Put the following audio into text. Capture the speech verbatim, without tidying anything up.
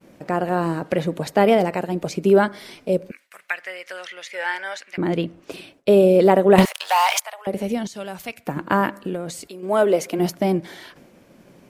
La carga presupuestaria, de la carga impositiva eh, por parte de todos los ciudadanos de Madrid. Eh, la regular, la, esta regularización solo afecta a los inmuebles que no estén